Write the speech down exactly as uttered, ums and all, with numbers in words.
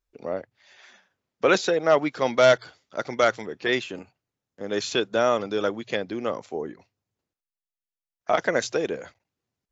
right? But let's say now we come back, I come back from vacation, and they sit down and they're like, we can't do nothing for you. How can I stay there?